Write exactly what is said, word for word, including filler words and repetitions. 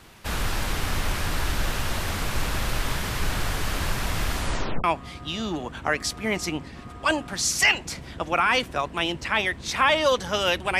Now you are experiencing one percent of what I felt my entire childhood when I